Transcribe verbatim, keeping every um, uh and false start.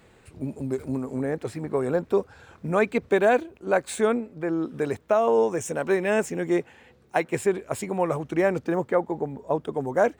un, un, un evento sísmico violento, no hay que esperar la acción del, del Estado, de Senapred ni nada, sino que hay que ser, así como las autoridades nos tenemos que autoconvocar,